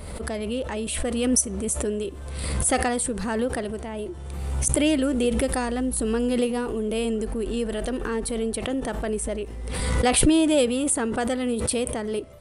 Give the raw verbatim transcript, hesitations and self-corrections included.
కలిగి ఐశ్వర్యం సిద్ధిస్తుంది, సకల శుభాలు కలుగుతాయి. స్త్రీలు దీర్ఘకాలం సుమంగళిగా ఉండేందుకు ఈ వ్రతం ఆచరించటం తప్పనిసరి. లక్ష్మీదేవి సంపదలను ఇచ్చే తల్లి.